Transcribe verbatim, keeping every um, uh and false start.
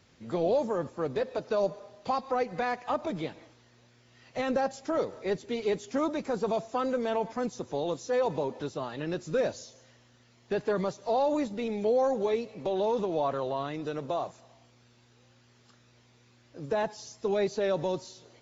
go over for a bit, but they'll pop right back up again. And that's true. It's, be, it's true because of a fundamental principle of sailboat design, and it's this, that there must always be more weight below the water line than above. That's the way sailboats